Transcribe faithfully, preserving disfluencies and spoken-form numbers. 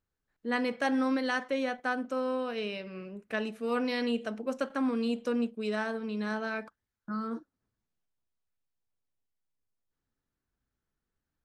La neta no me late ya tanto em, California, ni tampoco está tan bonito, ni cuidado, ni nada. No.